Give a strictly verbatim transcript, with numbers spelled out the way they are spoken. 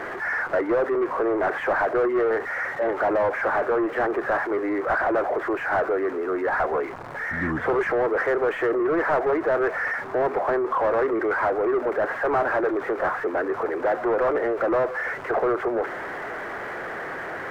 و یاد میکنیم از شهدای انقلاب، شهدای جنگ تحمیلی و علل خصوص شهدای نیروی هوایی. صبح شما بخیر باشه. نیروی هوایی در ما بخوایم کارهای نیروی هوایی رو در سه مرحله میتونیم تقسیم بندی کنیم. در دوران انقلاب که خودتون